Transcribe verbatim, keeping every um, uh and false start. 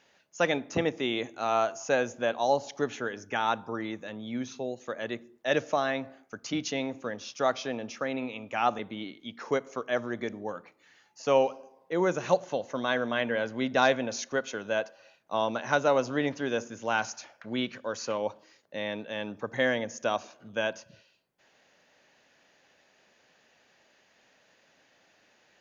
Second Timothy uh, says that all Scripture is God-breathed and useful for edi- edifying, for teaching, for instruction, and training in godly, be equipped for every good work. So it was helpful for my reminder as we dive into Scripture that um, as I was reading through this this last week or so and, and preparing and stuff, that